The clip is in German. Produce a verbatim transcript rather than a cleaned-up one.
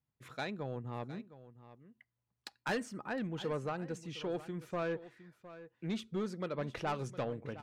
reingehauen haben. Alles in allem muss ich aber sagen, dass die Show auf jeden Fall nicht böse gemeint, aber ein klares Downgrade